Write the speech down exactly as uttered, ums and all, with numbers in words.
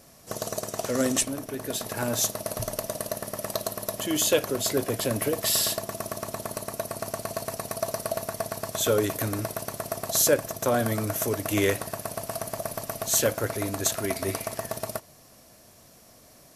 arrangement because it has two separate slip eccentrics, so you can set the timing for the gear separately and discreetly.